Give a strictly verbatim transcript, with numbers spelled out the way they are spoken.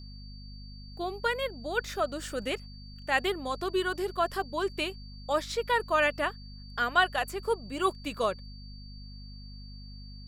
কোম্পানির বোর্ড সদস্যদের তাদের মতবিরোধের কথা বলতে অস্বীকার করাটা আমার কাছে খুব বিরক্তিকর।